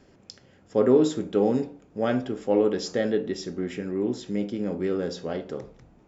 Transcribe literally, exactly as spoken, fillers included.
For those who don't want to follow the standard distribution rules making A will is vital